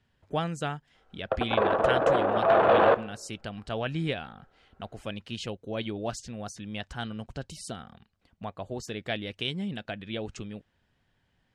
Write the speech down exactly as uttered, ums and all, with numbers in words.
kwanza, ya pili na tatu ya mwaka elfu mbili kumi na sita mtawalia na kufanikisha ukuaji wa wastani wa asilimia tano nukta tisa. Mwaka huu serikali ya Kenya inakadiria uchumi